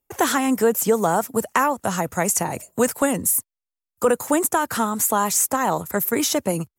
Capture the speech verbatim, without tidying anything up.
Get the high-end goods you'll love without the high price tag with Quince. Go to quince.com slash style for free shipping